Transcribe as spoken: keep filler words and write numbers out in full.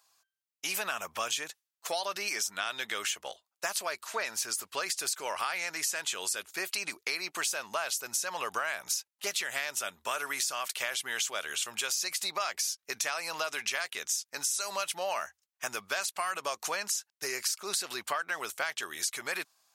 Even on a budget, quality is non-negotiable. That's why Quince is the place to score high-end essentials at fifty to eighty percent less than similar brands. Get your hands on buttery soft cashmere sweaters from just sixty bucks, Italian leather jackets, and so much more. And the best part about Quince, they exclusively partner with factories committed